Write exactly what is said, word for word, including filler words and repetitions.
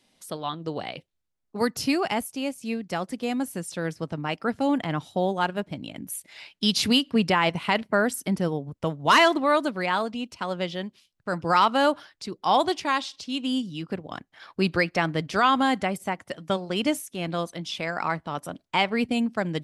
along the way. We're two S D S U Delta Gamma sisters with a microphone and a whole lot of opinions. Each week, we dive headfirst into the wild world of reality television, from Bravo to all the trash T V you could want. We break down the drama, dissect the latest scandals, and share our thoughts on everything from the